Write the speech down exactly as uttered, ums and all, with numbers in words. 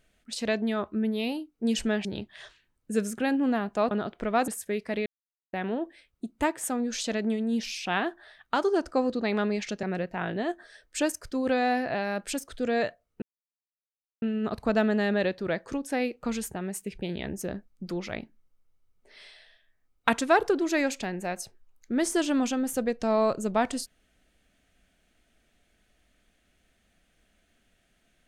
średnio mniej niż mężczyźni. Ze względu na to one odprowadzają swojej kariery temu i tak są już średnio niższe, a dodatkowo tutaj mamy jeszcze ten emerytalny, przez który, e, przez który mm, odkładamy na emeryturę krócej, korzystamy z tych pieniędzy dłużej. A czy warto dłużej oszczędzać? Myślę, że możemy sobie to zobaczyć